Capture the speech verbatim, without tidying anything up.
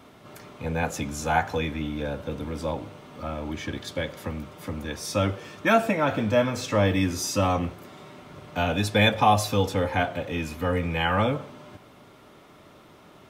And that's exactly the, uh, the, the result uh, we should expect from, from this. So the other thing I can demonstrate is um, uh, this bandpass filter ha is very narrow.